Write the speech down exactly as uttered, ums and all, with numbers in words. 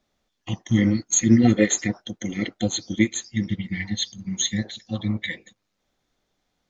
El poema sembla haver estat popular pels acudits i endevinalles pronunciats al banquet.